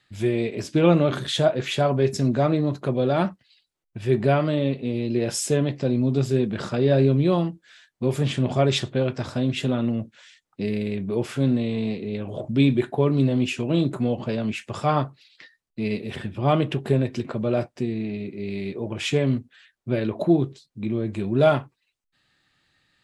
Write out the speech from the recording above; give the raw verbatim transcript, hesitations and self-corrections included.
והסביר לנו איך אפשר, אפשר בעצם גם ללמוד קבלה, וגם ליישם את הלימוד הזה בחיי היום-יום, באופן שנוכל לשפר את החיים שלנו באופן רוחבי בכל מיני מישורים, כמו חיי המשפחה, חברה מתוקנת לקבלת אור השם והאלוקות, גילוי הגאולה,